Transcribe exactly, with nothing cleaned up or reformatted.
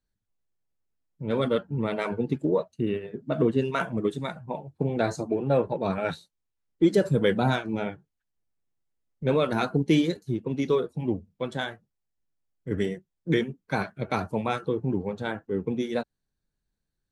Nếu mà đợt mà làm công ty cũ á, thì bắt đồ trên mạng, mà đồ trên mạng họ không đá sáu bốn đâu, họ bảo là ít nhất phải bảy ba, mà nếu mà đá công ty ấy, thì công ty tôi không đủ con trai, bởi vì đến cả cả phòng ban tôi không đủ con trai, bởi vì công ty đã